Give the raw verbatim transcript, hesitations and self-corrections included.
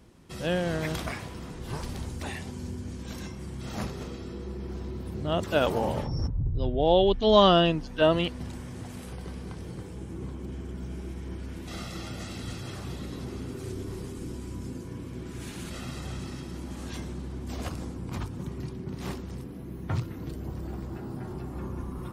There. Not that wall. The wall with the lines, dummy.